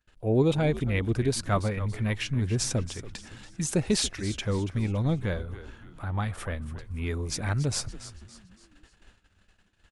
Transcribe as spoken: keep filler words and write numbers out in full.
All that I have been able to discover in connection with this subject is the history told me long ago by my friend Niels Anderson.